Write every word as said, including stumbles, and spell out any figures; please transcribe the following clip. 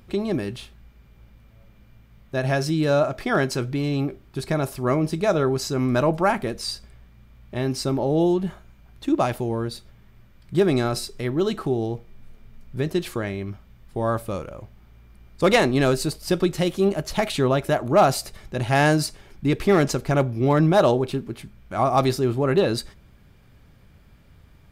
image that has the uh, appearance of being just kind of thrown together with some metal brackets and some old two by fours, giving us a really cool vintage frame for our photo. So again, you know, it's just simply taking a texture like that rust that has the appearance of kind of worn metal, which, which obviously is what it is,